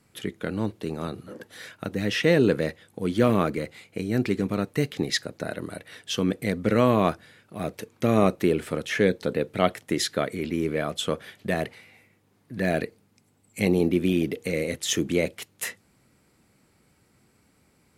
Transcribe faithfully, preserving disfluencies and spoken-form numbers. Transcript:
uttrycker någonting annat. Att det här själve och jaget är egentligen bara tekniska termer som är bra att ta till för att sköta det praktiska i livet, alltså där, där en individ är ett subjekt